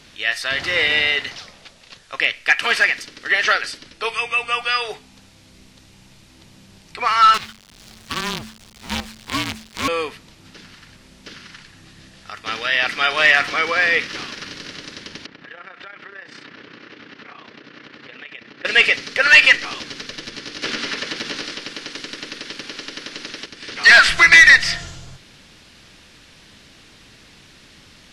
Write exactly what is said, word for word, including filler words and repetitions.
Yes, I did. Okay, got twenty seconds. We're gonna try this. Go, go, go, go, go. Come on. Move. Out of my way, out of my way, out of my way. I don't have time for this. Gonna make it. Gonna make it. Gonna make it. Yes, we made it.